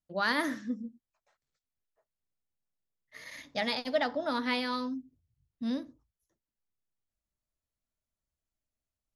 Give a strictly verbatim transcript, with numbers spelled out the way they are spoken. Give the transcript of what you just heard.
Quá. Dạo này em có đọc cuốn nào hay không? Hử?